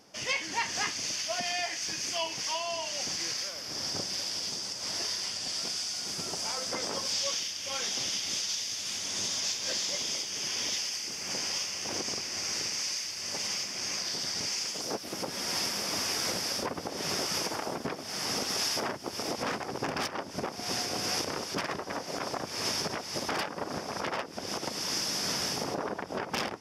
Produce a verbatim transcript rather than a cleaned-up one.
ass is so tall. I was going to go for